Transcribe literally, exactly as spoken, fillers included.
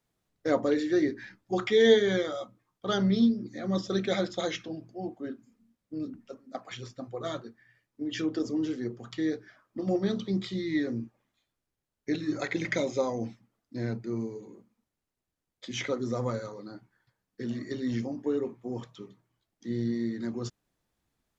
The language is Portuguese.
É, eu parei de ver aí. Porque, pra mim, é uma série que se arrastou um pouco hum, a partir dessa temporada e me tirou o tesão de ver. Porque no momento em que ele, aquele casal, né, do, que escravizava ela, né? Ele, eles vão para o aeroporto e negociam